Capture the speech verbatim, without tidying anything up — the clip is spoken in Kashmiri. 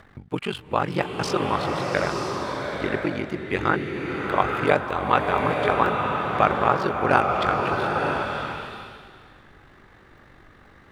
بہٕ چھس واریاہ اصل محسوس کران ییٚلہ بہٕ ییٚتہ بہان کافی دامہ دامہ چوان پروازٕ وُڈان وٕچھان چھُس۔